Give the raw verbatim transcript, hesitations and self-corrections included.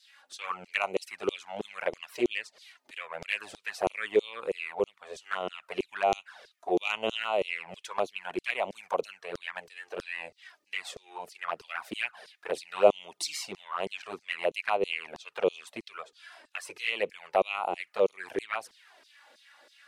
Son grandes títulos muy muy reconocibles, pero Memorias de su desarrollo, eh, bueno, pues es una película cubana eh, mucho más minoritaria, muy importante obviamente dentro de, de su cinematografía, pero sin duda muchísimo años luz mediática de los otros títulos. Así que le preguntaba a Héctor Ruiz Rivas